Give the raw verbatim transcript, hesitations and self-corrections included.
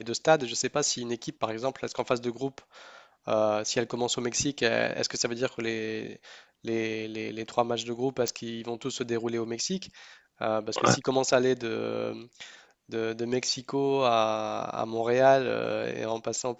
et de stade. Je ne sais pas si une équipe, par exemple, est-ce qu'en phase de groupe, euh, si elle commence au Mexique, euh, est-ce que ça veut dire que les, les, les- les trois matchs de groupe, est-ce qu'ils vont tous se dérouler au Mexique? Euh, parce que Ouais. s'ils commencent à aller de, de, de Mexico à, à Montréal euh, et en passant